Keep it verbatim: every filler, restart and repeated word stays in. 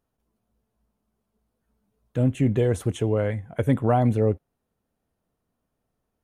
Don't you dare switch away. I think rhymes are okay.